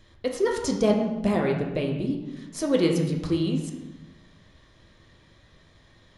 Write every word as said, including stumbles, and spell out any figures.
It's enough to dead and bury the baby, so it is, if you please.